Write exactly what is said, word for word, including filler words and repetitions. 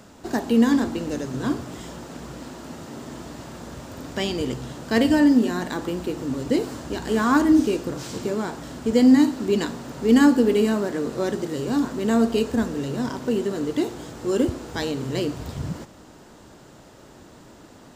கட்டினான் அப்படிங்கிறது தான் பயனிலை. கரிகாலன் யார் அப்படின்னு கேட்கும்போது யாருன்னு கேட்குறோம். ஓகேவா? இது என்ன வினா, வினாவுக்கு விடையாக வர வருது இல்லையா, வினாவை கேட்குறாங்க இல்லையா, அப்போ இது வந்துட்டு ஒரு பயனிலை.